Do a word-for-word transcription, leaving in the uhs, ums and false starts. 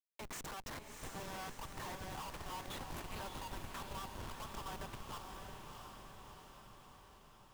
Extratriebe und keine automatischen Fehlerkorrekturen und so weiter.